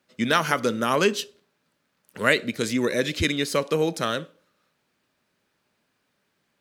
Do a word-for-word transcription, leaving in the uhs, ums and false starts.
You now have the knowledge, right? Because you were educating yourself the whole time.